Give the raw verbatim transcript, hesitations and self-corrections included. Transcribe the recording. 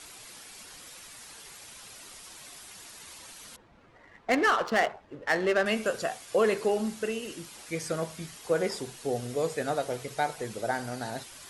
Eh no, cioè, allevamento, cioè, o le compri che sono piccole, suppongo, se no da qualche parte dovranno nascere.